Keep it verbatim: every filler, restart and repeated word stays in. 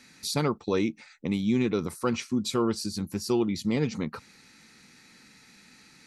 Center Plate and a unit of the French Food Services and Facilities Management